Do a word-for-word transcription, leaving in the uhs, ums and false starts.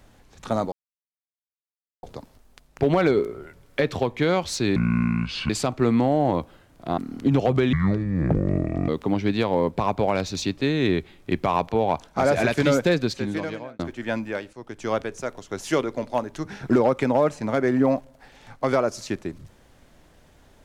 C'est très important. Pour moi, le, être rocker, c'est, c'est simplement un, une rébellion, euh, comment je vais dire, euh, par rapport à la société et, et par rapport à, ah là, à la tristesse de ce qui nous environne. Ce que tu viens de dire, il faut que tu répètes ça, qu'on soit sûr de comprendre et tout. Le rock'n'roll, c'est une rébellion envers la société.